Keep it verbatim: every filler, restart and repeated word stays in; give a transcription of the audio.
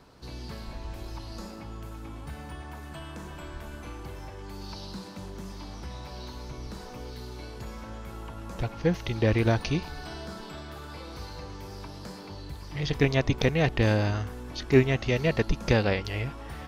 Dark Wave dihindari lagi. Ini skillnya tiga ini ada, skillnya dia ini ada tiga kayaknya ya.